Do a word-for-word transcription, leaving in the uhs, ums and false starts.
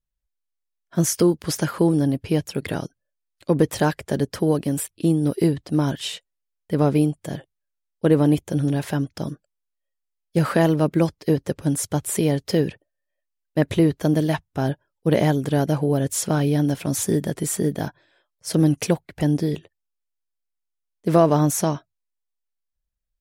Han stod på stationen i Petrograd och betraktade tågens in- och utmarsch. Det var vinter och det var nittonhundrafemton. Jag själv var blott ute på en spatsertur med plutande läppar och det eldröda håret svajande från sida till sida som en klockpendyl. Det var vad han sa.